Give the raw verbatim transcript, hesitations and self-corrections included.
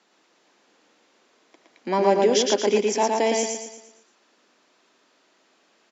Молодежка тридцатая